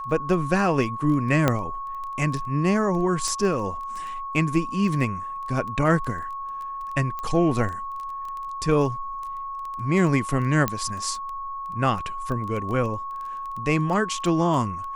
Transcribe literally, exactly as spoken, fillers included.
But the valley grew narrow, and narrower still, and the evening got darker and colder, till, merely from nervousness, not from goodwill, they marched along,